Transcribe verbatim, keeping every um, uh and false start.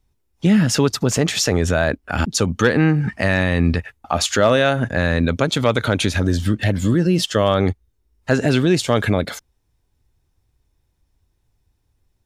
Yeah. So what's what's interesting is that uh, so Britain and Australia and a bunch of other countries have these had really strong has has a really strong kind of like